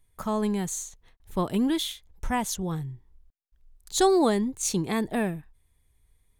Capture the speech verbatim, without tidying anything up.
calling us. For English, press one. 中文请按二。